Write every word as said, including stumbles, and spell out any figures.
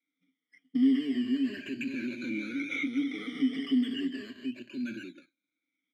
Nous vont rejoindre la capitale espagnole, Liverpool, Atlético Madrid. Atlético Madrid.